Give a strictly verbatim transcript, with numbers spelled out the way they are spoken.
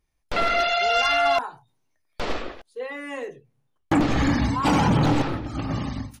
शेर